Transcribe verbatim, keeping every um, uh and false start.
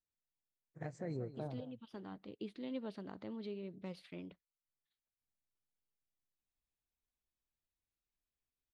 ऐसा ही होता इसलिए है। नहीं पसंद आते, इसलिए नहीं पसंद आते मुझे ये बेस्ट फ्रेंड।